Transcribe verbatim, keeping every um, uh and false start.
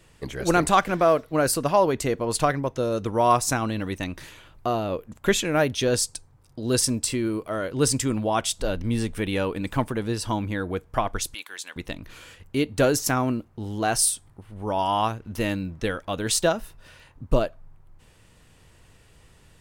Interesting. When I'm talking about when I saw the Holloway tape, I was talking about the the raw sound and everything. Uh, Christian and I just listened to or listened to and watched uh, the music video in the comfort of his home here with proper speakers and everything. It does sound less raw than their other stuff, but